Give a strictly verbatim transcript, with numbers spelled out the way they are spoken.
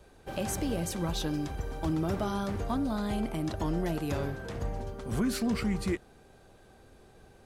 эс би эс Russian on mobile, online and on radio. Вы слушаете